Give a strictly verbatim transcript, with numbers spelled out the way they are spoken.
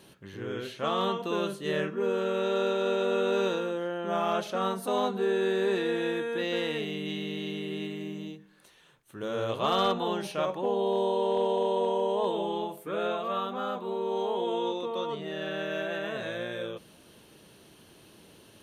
Je chante au ciel bleu la chanson du pays. Fleur à mon chapeau, fleur à ma boutonnière.